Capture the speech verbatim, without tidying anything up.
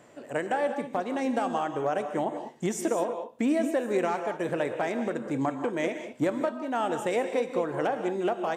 ரெண்டாயிரத்தி பதினைந்தாம் ஆண்டு வரைக்கும் ISRO B S L V ராக்கெட்டுகளை பயன்படுத்தி மட்டுமே எண்பத்தி நாலு செயற்கைக்கோள்களை விண்ணில்